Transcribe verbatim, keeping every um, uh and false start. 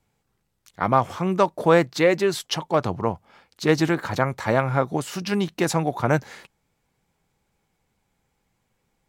아마 황덕호의 재즈 수첩과 더불어 재즈를 가장 다양하고 수준 있게 선곡하는